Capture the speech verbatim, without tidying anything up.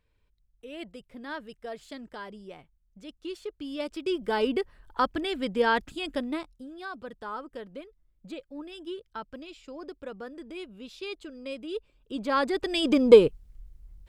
एह् दिक्खना विकर्शनकारी ऐ जे किश पीऐच्च.डी. गाइड अपने विद्यार्थियें कन्नै इ'यां बर्ताव करदे न जे उ'नें गी अपने शोध प्रबंध दे विशे चुनने दी इजाजत नेईं दिंदे।